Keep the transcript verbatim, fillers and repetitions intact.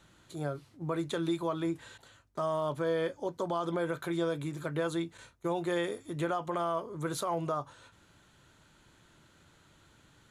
बड़ी चली कवाली। ਤਾਂ ਫਿਰ ਉਸ ਤੋਂ ਬਾਅਦ ਮੈਂ ਰੱਖੜੀਆਂ ਦਾ ਗੀਤ ਕੱਢਿਆ ਸੀ, ਕਿਉਂਕਿ ਜਿਹੜਾ ਆਪਣਾ ਵਿਰਸਾ ਹੁੰਦਾ